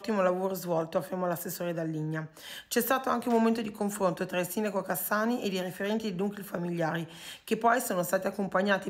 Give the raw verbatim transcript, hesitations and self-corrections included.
Ottimo lavoro svolto, affermò l'assessore Dalligna. C'è stato anche un momento di confronto tra il sindaco Cassani e i riferenti dei nuclei familiari, che poi sono stati accompagnati